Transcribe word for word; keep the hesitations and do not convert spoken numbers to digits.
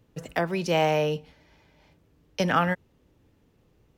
every day in honor